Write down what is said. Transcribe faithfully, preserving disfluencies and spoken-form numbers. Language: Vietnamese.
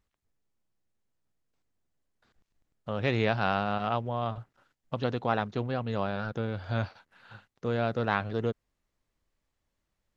Ờ thế thì hả ông ờ, ông cho tôi qua làm chung với ông đi rồi ờ, tôi tôi ờ, tôi làm thì tôi đưa